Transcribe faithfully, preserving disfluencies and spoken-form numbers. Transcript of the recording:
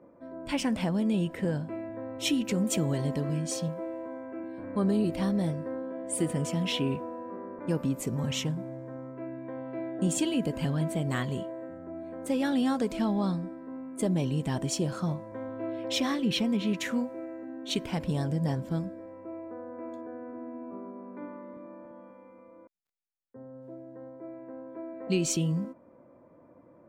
踏上台湾那一刻，是一种久违了的温馨。我们与他们似曾相识，又彼此陌生。你心里的台湾在哪里？在一零一的眺望，在美丽岛的邂逅，是阿里山的日出，是太平洋的暖风。旅行